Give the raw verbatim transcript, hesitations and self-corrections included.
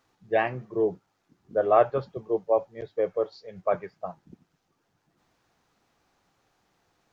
Jang Group, the largest group of newspapers in Pakistan.